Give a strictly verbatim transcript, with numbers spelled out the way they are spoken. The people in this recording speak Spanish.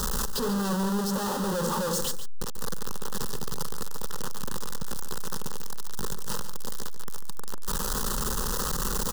que no me gusta de los dos.